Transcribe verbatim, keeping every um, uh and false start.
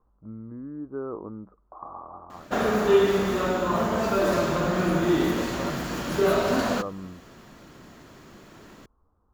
müde und ah, ähm,